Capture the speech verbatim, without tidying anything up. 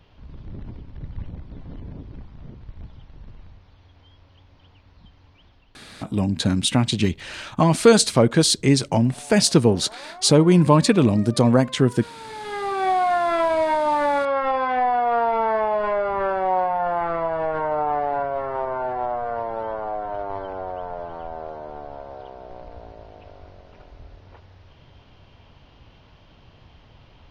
Long-term strategy. Our first focus is on festivals, so we invited along the director of the